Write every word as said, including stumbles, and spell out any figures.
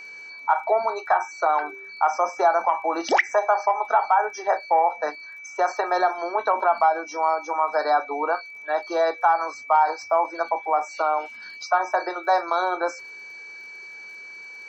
A comunicação associada com a política, de certa forma, o trabalho de repórter se assemelha muito ao trabalho de uma, de uma vereadora, né, que é estar nos bairros, estar ouvindo a população, estar recebendo demandas.